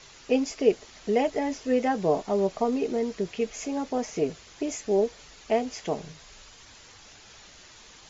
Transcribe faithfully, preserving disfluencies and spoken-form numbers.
Instead, let us redouble our commitment to keep Singapore safe, peaceful, and strong.